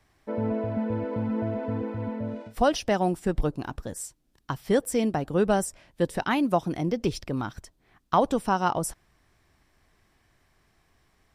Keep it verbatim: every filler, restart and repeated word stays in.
Vollsperrung für Brückenabriss. A vierzehn bei Gröbers wird für ein Wochenende dicht gemacht. Autofahrer aus